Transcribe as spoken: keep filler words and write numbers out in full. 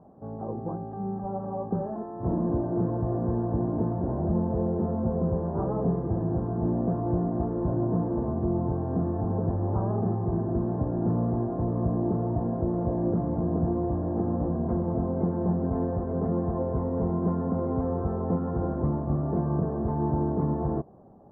I want you all the